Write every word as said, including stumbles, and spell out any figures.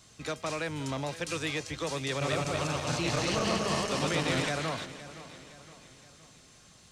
Que parlarem amb el Fet Rodríguez Picó. Bon dia, bona hora. Sí, de moment encara no.